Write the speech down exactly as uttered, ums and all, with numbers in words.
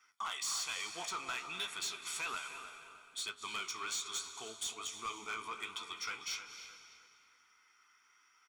"I say, what a magnificent fellow," said the motorist as the corpse was rolled over into the trench.